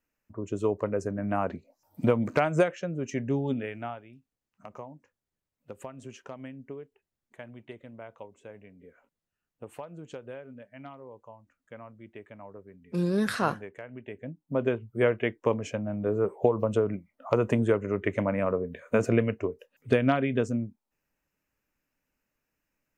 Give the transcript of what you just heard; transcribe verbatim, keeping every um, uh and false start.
which is opened as an N R E. The transactions which you do in the N R E account, the funds which come into it can be taken back outside India. The funds which are there in the N R O account cannot be taken out of India. Mm, they can be taken, but we have to take permission, and there's a whole bunch of other things you have to do to take your money out of India. There's a limit to it. The N R E doesn't